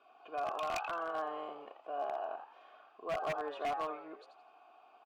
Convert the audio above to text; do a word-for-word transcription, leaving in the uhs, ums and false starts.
about what on the What Lovers rivalry groups